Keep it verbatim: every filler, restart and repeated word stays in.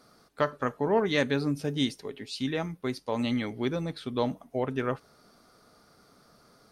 Как прокурор я обязан содействовать усилиям по исполнению выданных Судом ордеров.